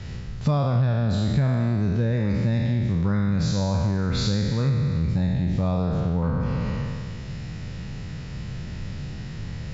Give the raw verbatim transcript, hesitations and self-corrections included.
Father in heaven, as we come to you today, we thank you for bringing us all here safely. We thank you, Father, for